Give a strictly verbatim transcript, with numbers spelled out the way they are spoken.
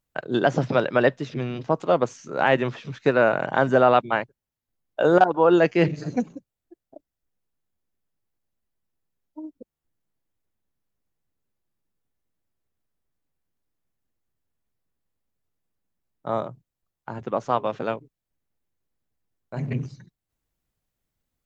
للاسف ما ما لعبتش من فتره، بس عادي مفيش مشكله انزل العب معاك. لا بقول لك ايه. اه، هتبقى صعبه في الاول.